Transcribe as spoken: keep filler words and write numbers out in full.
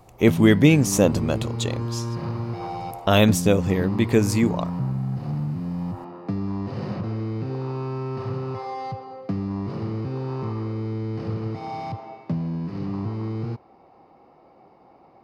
If we're being sentimental, James, I am still here because you are.